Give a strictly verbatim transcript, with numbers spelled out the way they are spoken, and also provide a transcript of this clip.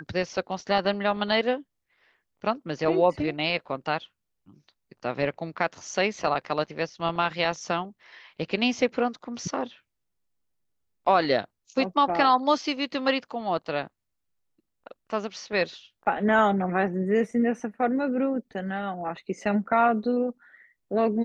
pudesse aconselhar da melhor maneira, pronto, mas é o Sim, óbvio, sim. né? É contar. Pronto. Eu estava a ver com um bocado de receio, sei lá, que ela tivesse uma má reação, é que eu nem sei por onde começar. Olha, fui tomar um pequeno Opa. almoço e vi o teu marido com outra. Estás a perceber? Pá, não, não vais dizer assim dessa forma bruta, não. Acho que isso é um bocado logo